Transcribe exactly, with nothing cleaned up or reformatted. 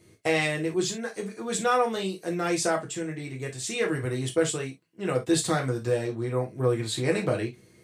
And it was it was not only a nice opportunity to get to see everybody, especially, you know, at this time of the day, we don't really get to see anybody.